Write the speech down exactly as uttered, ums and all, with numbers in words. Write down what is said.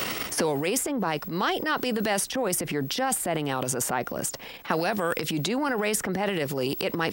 So a racing bike might not be the best choice if you're just setting out as a cyclist. However, if you do want to race competitively, it might